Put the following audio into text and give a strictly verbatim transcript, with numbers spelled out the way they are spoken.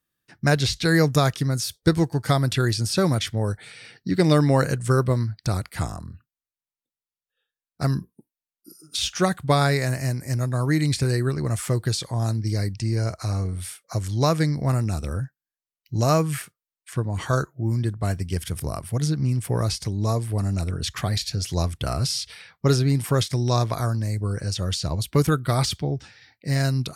magisterial documents, biblical commentaries, and so much more. You can learn more at verbum dot com. I'm struck by, and, and, and in our readings today, really want to focus on the idea of, of loving one another, love from a heart wounded by the gift of love. What does it mean for us to love one another as Christ has loved us? What does it mean for us to love our neighbor as ourselves? Both are gospel and